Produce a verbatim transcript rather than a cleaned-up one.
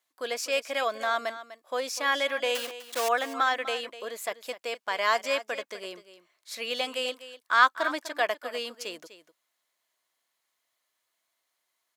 കുലശേഖര ഒന്നാമൻ ഹൊയ്ശാലരുടെയും ചോളന്മാരുടെയും ഒരു സഖ്യത്തെ പരാജയപ്പെടുത്തുകയും ശ്രീലങ്കയിൽ ആക്രമിച്ചു കടക്കുകയും ചെയ്തു.